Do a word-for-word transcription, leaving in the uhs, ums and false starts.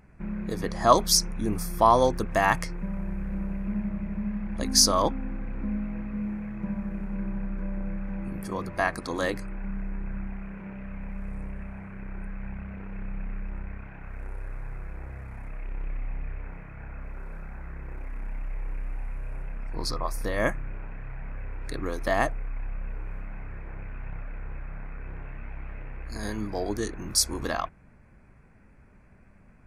If it helps, you can follow the back, like so. Draw the back of the leg. Close it off there. Get rid of that. And mold it and smooth it out.